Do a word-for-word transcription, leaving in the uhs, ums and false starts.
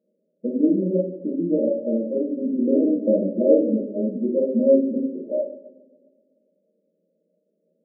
Im Gegensatz zu dieser Erkrankung sind die Lungenkrankheiten mit Antibiotikameist nicht bekannt.